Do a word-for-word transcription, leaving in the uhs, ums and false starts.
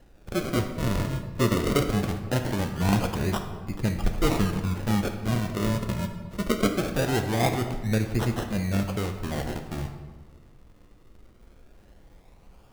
This is considered an excellent mastery. He can proficient in combat maneuvers. This is the study of logic, metaphysics, and natural philosophy.